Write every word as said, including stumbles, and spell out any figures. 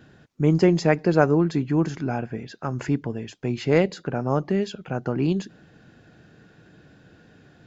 Menja insectes adults i llurs larves, amfípodes, peixets, granotes, ratolins i peixets.